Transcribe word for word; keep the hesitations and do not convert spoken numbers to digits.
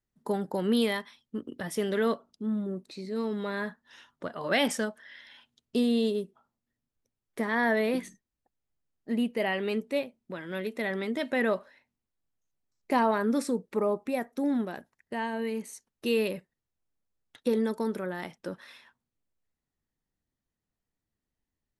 con comida, mm, haciéndolo muchísimo más, pues, obeso. Y cada vez, literalmente, bueno, no literalmente, pero cavando su propia tumba cada vez que, que él no controla esto.